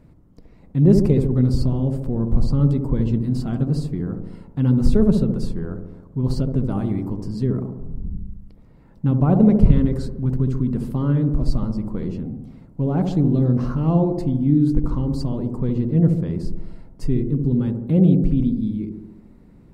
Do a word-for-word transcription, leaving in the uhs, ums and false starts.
In this case, we're going to solve for Poisson's equation inside of a sphere, and on the surface of the sphere, we will set the value equal to zero. Now, by the mechanics with which we define Poisson's equation, we'll actually learn how to use the COMSOL equation interface to implement any P D E